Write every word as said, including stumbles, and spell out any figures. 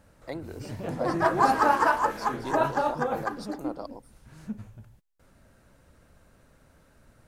Englisch. Also, zu jedem Kanada auf.